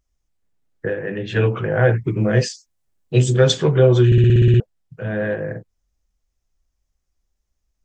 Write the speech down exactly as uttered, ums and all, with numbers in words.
é, energia nuclear e tudo mais, um dos grandes problemas hoje é